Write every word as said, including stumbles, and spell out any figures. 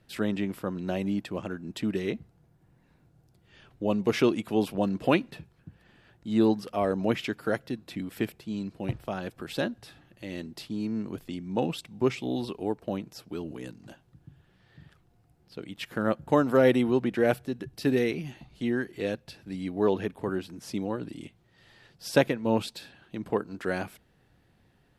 It's ranging from ninety to one hundred two day. One bushel equals one point. Yields are moisture corrected to fifteen point five percent, and team with the most bushels or points will win. So each corn variety will be drafted today here at the World Headquarters in Seymour, the second most important draft